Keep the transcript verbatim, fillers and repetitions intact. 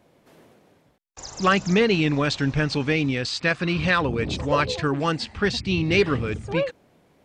Like many in western Pennsylvania, Stephanie Halowich watched her once pristine neighborhood become